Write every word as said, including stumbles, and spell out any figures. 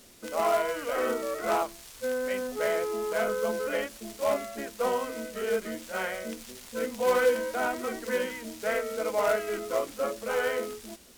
Kraft mit Väter som brett kommt till stånd hier in zijn. Den wohlsamen Krieg, den der Weide sonst frei.